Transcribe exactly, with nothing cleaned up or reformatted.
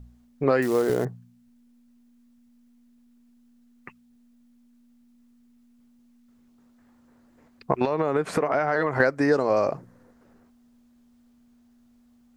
ايوه ايوه. والله انا نفسي اروح اي حاجه من الحاجات دي انا.